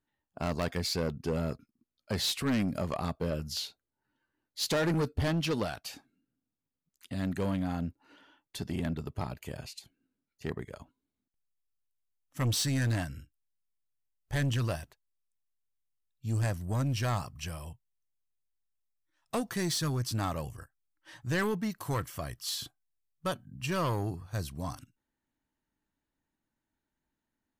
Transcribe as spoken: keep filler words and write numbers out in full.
uh, like I said, uh, a string of op-eds, starting with Penn Jillette and going on to the end of the podcast. Here we go. From C N N, Penn Jillette. You have one job, Joe. Okay, so it's not over. There will be court fights, but Joe has won.